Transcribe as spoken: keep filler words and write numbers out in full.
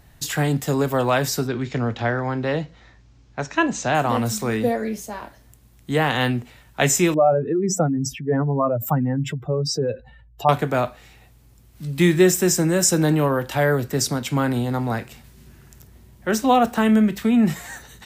trying to live our life so that we can retire one day. That's kind of sad, That's honestly. Very sad. Yeah, and I see a lot of, at least on Instagram, a lot of financial posts that talk about do this, this, and this, and then you'll retire with this much money. And I'm like, there's a lot of time in between